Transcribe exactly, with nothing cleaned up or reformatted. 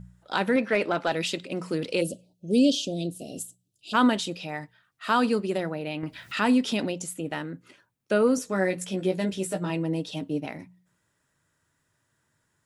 Every great love letter should include is reassurances, how much you care, how you'll be there waiting, how you can't wait to see them. Those words can give them peace of mind when they can't be there.